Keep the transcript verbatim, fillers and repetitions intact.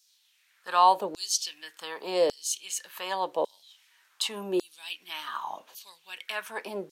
that all the wisdom that there is is available to me right now for whatever endeavor